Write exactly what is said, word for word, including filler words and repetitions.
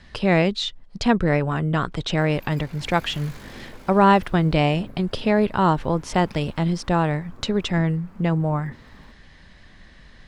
carriage, a temporary one, not the chariot under construction, arrived one day and carried off old Sedley and his daughter to return no more.